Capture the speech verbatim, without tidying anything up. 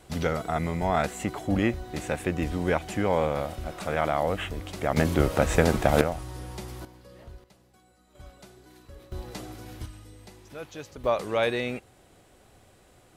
Il va à un moment à s'écrouler et ça fait des ouvertures à travers la roche qui permettent de passer à l'intérieur. It's not just about riding